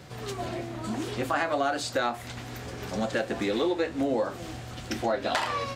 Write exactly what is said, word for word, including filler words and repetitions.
If I have a lot of stuff, I want that to be a little bit more before I dump it.